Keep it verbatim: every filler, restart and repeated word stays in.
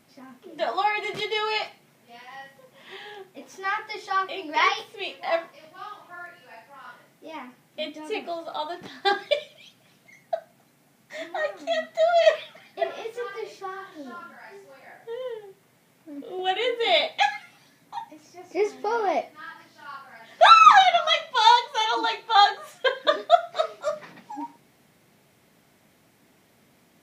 Shocking. Laura, did you do it? Yes. It's not the shocking, it right? Me it, won't, it won't hurt you, I promise. Yeah. It, it tickles all the time. I can't do it. It isn't the shocking. I swear. What is it? It's just just pull it. It's not the shocker. Ah, I don't like bugs. I don't like bugs.